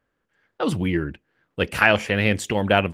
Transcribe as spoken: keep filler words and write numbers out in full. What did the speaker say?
That was weird. Like Kyle Shanahan stormed out of